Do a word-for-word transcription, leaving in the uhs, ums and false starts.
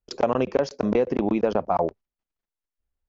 canòniques també atribuïdes a Pau.